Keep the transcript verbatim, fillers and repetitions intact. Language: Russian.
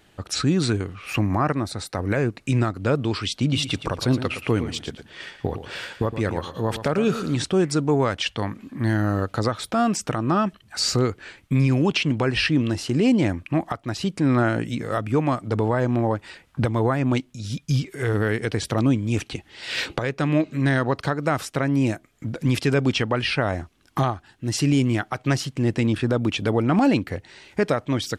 Акцизы суммарно составляют иногда до шестьдесят процентов стоимости. Вот. Во-первых. Во-вторых, не стоит забывать, что э, Казахстан — страна с не очень большим населением, ну, относительно объема добываемого добываемой и, и, э, этой страной нефти. Поэтому э, вот когда в стране нефтедобыча большая, а население относительно этой нефтедобычи довольно маленькое, это относится